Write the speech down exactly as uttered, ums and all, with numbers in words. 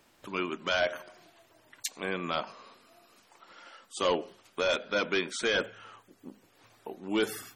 to move it back. And uh, so that that being said, with